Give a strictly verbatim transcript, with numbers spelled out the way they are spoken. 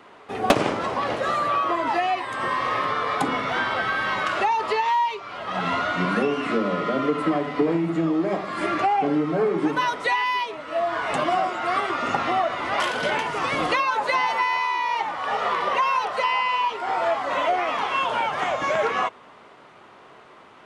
That looks like blades and left from the American. Come on, Jay! Come on, go, Jaden! Go, Jay!